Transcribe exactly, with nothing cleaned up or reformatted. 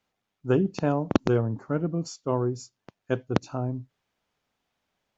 They tell their incredible stories at the time.